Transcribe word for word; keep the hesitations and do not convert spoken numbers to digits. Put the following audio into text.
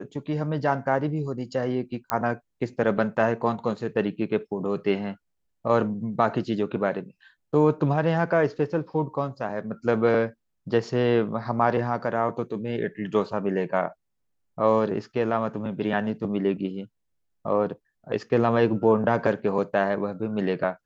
चूंकि हमें जानकारी भी होनी चाहिए कि खाना किस तरह बनता है, कौन कौन से तरीके के फूड होते हैं और बाकी चीजों के बारे में। तो तुम्हारे यहाँ का स्पेशल फूड कौन सा है? मतलब अ, जैसे हमारे यहाँ का रहो तो तुम्हें इडली डोसा मिलेगा, और इसके अलावा तुम्हें बिरयानी तो मिलेगी ही, और इसके अलावा एक बोंडा करके होता है वह भी मिलेगा।